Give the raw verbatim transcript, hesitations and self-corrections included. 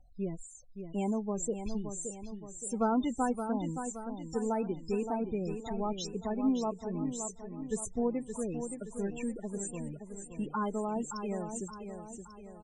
Yes, yes. Anna was at peace, surrounded by friends, delighted day by day to watch the budding loveliness, the sportive grace of Gertrude Eversley, the idolized heiress of